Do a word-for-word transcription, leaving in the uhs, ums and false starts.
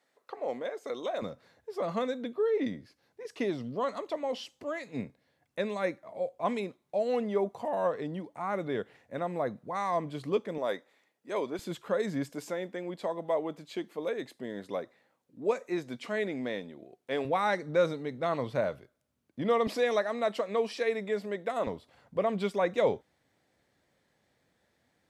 Come on, man. It's Atlanta. It's one hundred degrees. These kids run. I'm talking about sprinting. And like, I mean, on your car and you out of there. And I'm like, wow, I'm just looking like, yo, this is crazy. It's the same thing we talk about with the Chick-fil-A experience. Like, what is the training manual? And why doesn't McDonald's have it? You know what I'm saying? Like, I'm not trying, no shade against McDonald's. But I'm just like, yo,